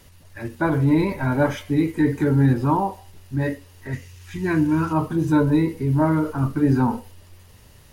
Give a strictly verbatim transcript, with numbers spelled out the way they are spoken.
Elle parvient à racheter quelques maisons mais est finalement emprisonnée et meurt en prison.